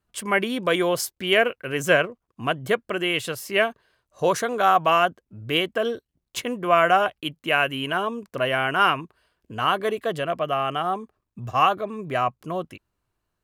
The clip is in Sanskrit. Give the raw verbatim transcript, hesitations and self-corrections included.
पच्मढ़ीबयोस्पियर् रिसर्व् मध्यप्रदेशस्य होशंगाबाद्, बेतल्, छिन्द्वाडा इत्यादीनां त्रयाणां नागरिकजनपदानां भागं व्याप्नोति।